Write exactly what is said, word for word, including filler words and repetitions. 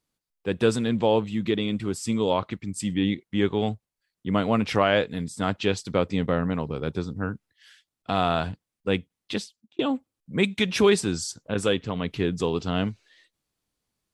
that doesn't involve you getting into a single occupancy ve- vehicle, you might want to try it. And it's not just about the environmental, though. That doesn't hurt. Uh, like, just, you know, make good choices, as I tell my kids all the time.